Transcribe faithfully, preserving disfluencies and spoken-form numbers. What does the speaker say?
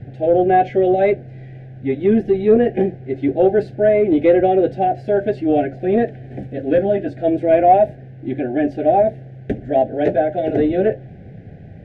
total natural light. You use the unit. If you overspray and you get it onto the top surface, you want to clean it. It literally just comes right off. You can rinse it off, drop it right back onto the unit.